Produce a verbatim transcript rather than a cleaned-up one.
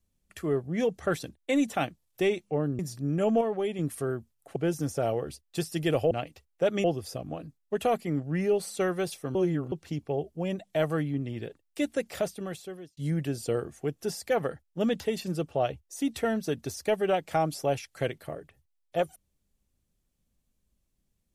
to a real person anytime, day or night. No more waiting for business hours just to get a hold night. That means hold of someone. We're talking real service from real people whenever you need it. Get the customer service you deserve with Discover. Limitations apply. See terms at discover.com slash credit card. At